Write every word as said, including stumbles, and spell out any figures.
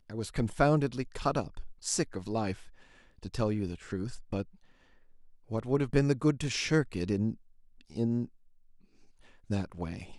I was confoundedly cut up, sick of life, to tell you the truth, but what would have been the good to shirk it in, in that way?